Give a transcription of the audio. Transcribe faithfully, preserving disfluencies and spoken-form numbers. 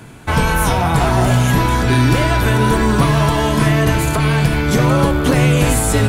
Live in the moment and find your place in